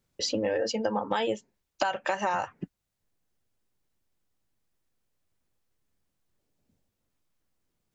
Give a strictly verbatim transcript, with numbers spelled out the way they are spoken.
sí me veo siendo mamá y estar casada.